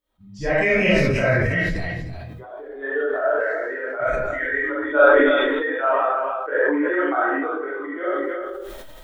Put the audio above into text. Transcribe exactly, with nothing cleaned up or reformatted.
Ya quería escuchar el